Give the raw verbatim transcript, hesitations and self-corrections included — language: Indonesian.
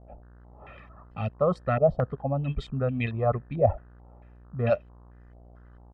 atau setara satu koma enam sembilan miliar rupiah.